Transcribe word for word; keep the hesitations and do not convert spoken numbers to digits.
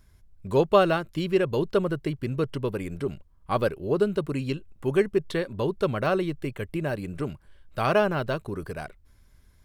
கோபாலா தீவிர பௌத்த மதத்தைப் பின்பற்றுபவர் என்றும், அவர் ஓதந்தபுரீயில் புகழ்பெற்ற பௌத்த மடாலயத்தைக் கட்டினார் என்றும் தாராநாதா கூறுகிறார்.